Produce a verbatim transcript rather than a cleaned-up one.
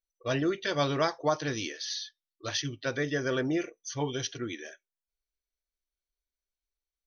La lluita va durar quatre dies; la ciutadella de l'emir fou destruïda.